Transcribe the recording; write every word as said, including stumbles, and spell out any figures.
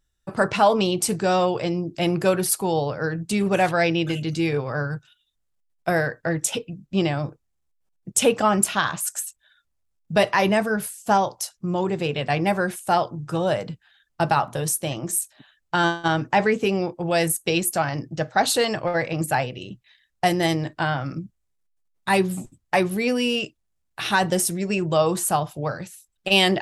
propel me to go and, and go to school or do whatever I needed to do, or, or, or take, you know, take on tasks. But I never felt motivated. I never felt good about those things. Um, everything was based on depression or anxiety. And then um, I, I really had this really low self-worth. And